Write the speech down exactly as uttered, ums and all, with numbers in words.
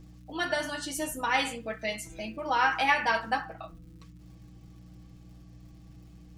Uma das notícias mais importantes que tem por lá é a data da prova.